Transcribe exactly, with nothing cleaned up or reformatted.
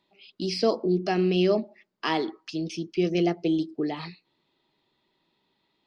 hizo un cameo al principio de la película.